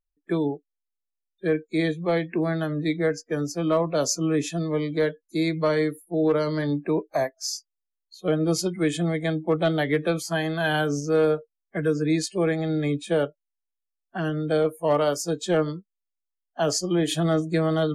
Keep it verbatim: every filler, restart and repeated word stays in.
two. So k by two and mg gets cancelled out. Acceleration will get k by four m into x. So in this situation, we can put a negative sign as uh, it is restoring in nature. And uh, for S H M, acceleration is given as